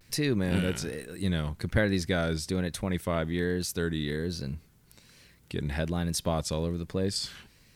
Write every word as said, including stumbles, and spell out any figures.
too, man. Yeah. That's, you know, compared to these guys doing it twenty-five years, thirty years, and getting headlining spots all over the place.